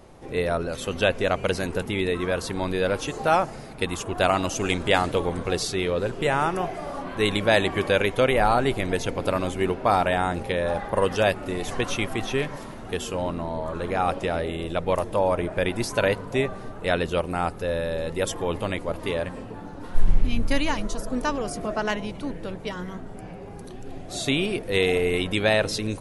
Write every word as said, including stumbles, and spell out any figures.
e a soggetti rappresentativi dei diversi mondi della città, che discuteranno sull'impianto complessivo del piano, dei livelli più territoriali che invece potranno sviluppare anche progetti specifici che sono legati ai laboratori per i distretti e alle giornate di ascolto nei quartieri. In teoria in ciascun tavolo si può parlare di tutto il piano? Sì, e i diversi